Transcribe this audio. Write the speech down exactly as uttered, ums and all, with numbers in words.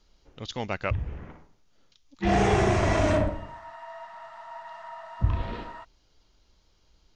No, it's going back up. Okay.